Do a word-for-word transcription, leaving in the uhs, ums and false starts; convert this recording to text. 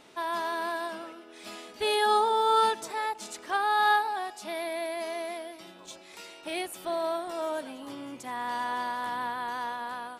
The old thatched cottage is falling down.